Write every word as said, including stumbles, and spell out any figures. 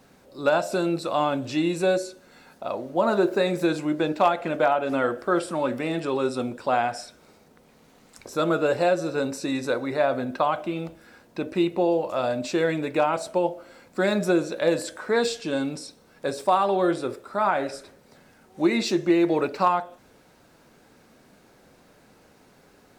lessons on Jesus. Uh, one of the things as we've been talking about in our personal evangelism class, some of the hesitancies that we have in talking to people uh, and sharing the gospel. Friends, as, as Christians, as followers of Christ, we should be able to talk